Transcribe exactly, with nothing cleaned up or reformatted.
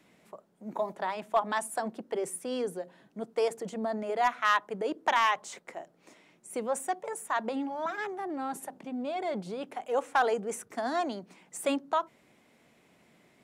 encontrar a informação que precisa no texto de maneira rápida e prática. Se você pensar bem lá na nossa primeira dica, eu falei do scanning sem tocar.